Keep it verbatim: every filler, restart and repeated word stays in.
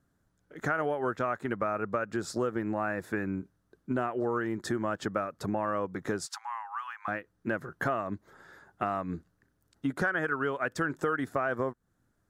kind of what we're talking about, about just living life and not worrying too much about tomorrow, because tomorrow really might never come. Um, you kind of hit a real, I turned thirty-five over